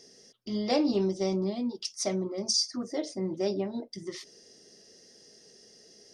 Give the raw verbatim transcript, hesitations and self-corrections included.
Llan yimdanen i yettamnen s tudert n dayem deffir